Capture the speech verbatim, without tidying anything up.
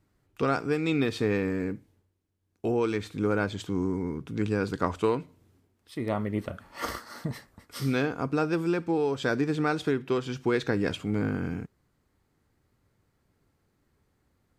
Τώρα δεν είναι σε όλες τις τηλεοράσεις του, του δύο χιλιάδες δεκαοκτώ. Σιγά μην ήταν. Ναι, απλά δεν βλέπω, σε αντίθεση με άλλες περιπτώσεις που έσκαγε, ας πούμε,